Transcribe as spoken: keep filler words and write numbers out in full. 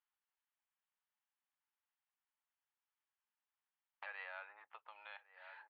अरे यार ये तो तुमने